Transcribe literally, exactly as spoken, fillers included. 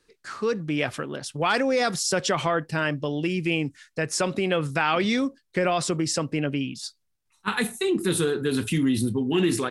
could be effortless? Why do we have such a hard time believing that something of value could also be something of ease? I think there's a there's a few reasons, but one is like